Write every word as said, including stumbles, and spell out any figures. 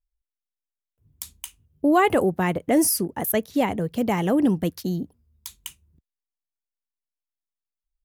Uwa da uba da ɗansu a tsakiya ɗauke da launin baƙi.